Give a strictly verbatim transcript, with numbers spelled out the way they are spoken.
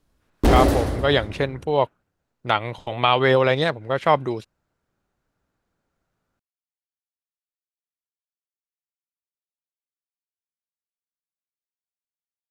ครับผมก็อย่างเช่นพวกหนังของมาเวลอะไรเงี้ยผมก็ชอบดู